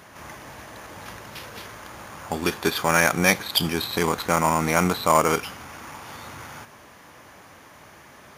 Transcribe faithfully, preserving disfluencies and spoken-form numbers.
I'll lift this one out next and just see what's going on on the underside of it.